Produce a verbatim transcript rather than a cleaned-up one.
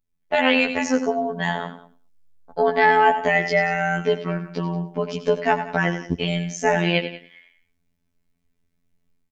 Pero ahí empezó como una, una batalla de pronto un poquito campal en saber